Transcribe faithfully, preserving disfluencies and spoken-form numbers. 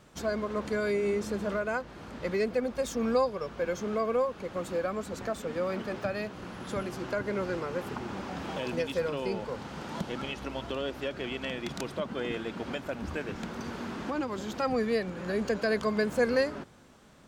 Sabemos lo que hoy se cerrará. Evidentemente es un logro, pero es un logro que consideramos escaso. Yo intentaré solicitar que nos den más déficit. El ministro, cero coma cinco. El ministro Montoro decía que viene dispuesto a que le convenzan ustedes. Bueno, pues está muy bien. Yo intentaré convencerle.